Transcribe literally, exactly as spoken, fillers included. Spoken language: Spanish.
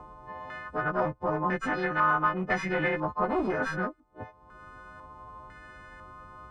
Pero por muchas manita que le leemos con ellos, ¿no?